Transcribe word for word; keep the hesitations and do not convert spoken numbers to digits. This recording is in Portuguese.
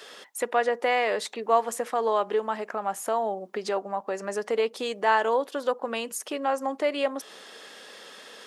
Você pode até, acho que igual você falou, abrir uma reclamação ou pedir alguma coisa, mas eu teria que dar outros documentos que nós não teríamos